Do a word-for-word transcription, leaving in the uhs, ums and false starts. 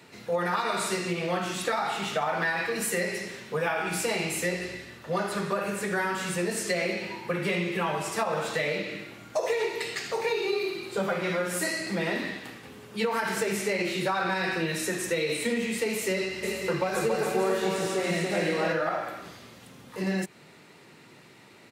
Or an auto sit, meaning once you stop, she should automatically sit without you saying sit. Once her butt hits the ground, she's in a stay. But again, you can always tell her stay. Okay, okay. So if I give her a sit command, you don't have to say stay. She's automatically in a sit stay. As soon as you say sit, her butt's hit the floor, she's staying until you let her up. And then